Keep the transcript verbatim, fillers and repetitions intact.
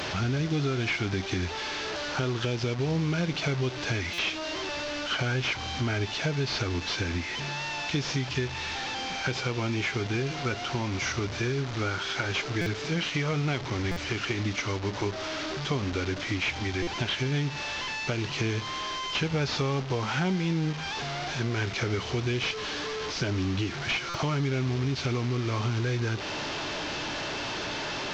معنی گزارش شده که الغضب مرکب الطیش، خشم مرکب سبکسریه. کسی که عصبانی شده و تند شده و خشم گرفته خیال نکنه که خیلی چابک و تند داره پیش میره، نخیر، بلکه چه بسا با همین مرکب خودش زمینگیر بشه. آقا امیرالمومنین سلام الله علیه در